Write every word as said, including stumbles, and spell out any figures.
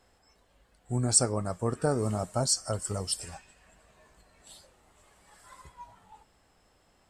Una segona porta dóna pas al claustre.